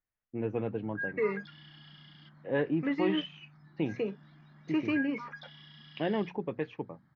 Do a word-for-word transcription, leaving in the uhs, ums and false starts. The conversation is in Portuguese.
na zona das montanhas. Sim. Ah, e Mas depois, eu... sim, Sim. sim, Sim, sim. sim, diz. Ah, não, desculpa, peço desculpa.